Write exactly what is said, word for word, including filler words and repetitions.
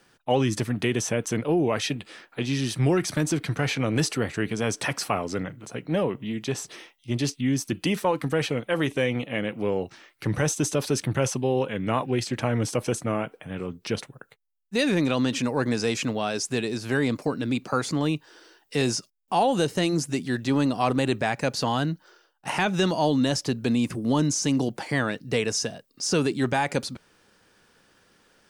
all these different data sets and, oh, I should I use more expensive compression on this directory because it has text files in it. It's like, no, you just you can just use the default compression on everything and it will compress the stuff that's compressible and not waste your time with stuff that's not, and it'll just work. The other thing that I'll mention organization-wise that is very important to me personally is all of the things that you're doing automated backups on, have them all nested beneath one single parent data set so that your backups...